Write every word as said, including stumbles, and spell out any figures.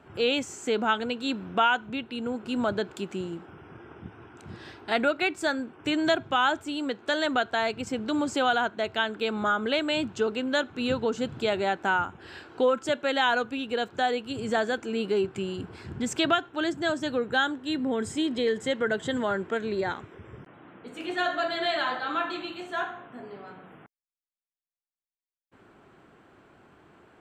ए से भागने की बाद भी टीनू की मदद की थी। एडवोकेट सतिंदर पाल सिंह मित्तल ने बताया कि सिद्धू मूसेवाला हत्याकांड के मामले में जोगिंदर पीओ घोषित किया गया था। कोर्ट से पहले आरोपी की गिरफ्तारी की इजाज़त ली गई थी, जिसके बाद पुलिस ने उसे गुरुग्राम की भोंडसी जेल से प्रोडक्शन वारंट पर लिया। इसी के साथ बने रहे राजनामा टीवी के साथ। धन्यवाद।